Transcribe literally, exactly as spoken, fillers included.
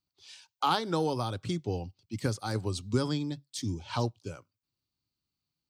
I know a lot of people because I was willing to help them.